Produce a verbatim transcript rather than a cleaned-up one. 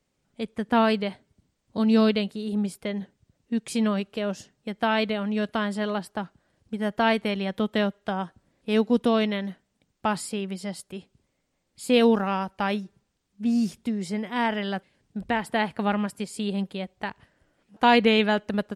että taide on joidenkin ihmisten yksinoikeus ja taide on jotain sellaista, mitä taiteilija toteuttaa ja joku toinen passiivisesti seuraa tai viihtyy sen äärellä. Me päästään ehkä varmasti siihenkin, että taide ei välttämättä